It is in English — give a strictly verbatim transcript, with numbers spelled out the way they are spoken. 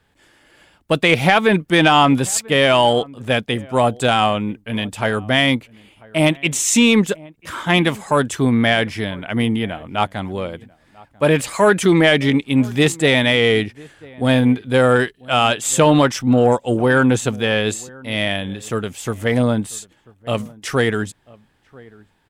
But they haven't been on the scale that they've brought down an entire bank. And it seemed kind of hard to imagine. I mean, you know, knock on wood. But it's hard to imagine in this day and age when there's uh, so much more awareness of this and sort of surveillance of traders.